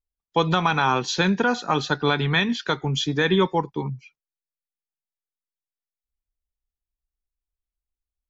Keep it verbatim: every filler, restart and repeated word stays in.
Pot demanar als centres els aclariments que consideri oportuns.